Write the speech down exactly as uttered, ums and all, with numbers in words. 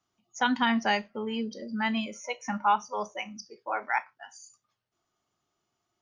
Sometimes I've believed as many as six impossible things before breakfast.